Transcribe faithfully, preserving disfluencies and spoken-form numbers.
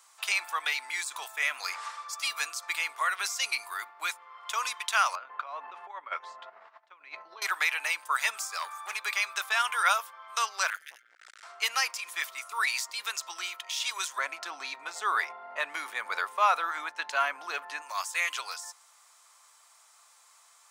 came from a musical family, Stevens became part of a singing group with Tony Butala called The Foremost. Tony later made a name for himself when he became the founder of The Lettermen. In nineteen fifty-three, Stevens believed she was ready to leave Missouri and move in with her father, who at the time lived in Los Angeles.